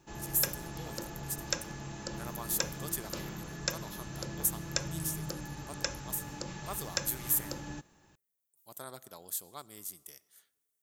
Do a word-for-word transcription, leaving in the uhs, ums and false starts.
ななばん勝負どちらが有利なのかの判断を参考にしていただければと思います。まずはじゅうに戦、渡辺明王将が名人で